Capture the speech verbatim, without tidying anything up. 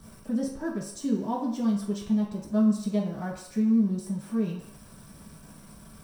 For this purpose, too, all the joints which connect its bones together are extremely loose and free.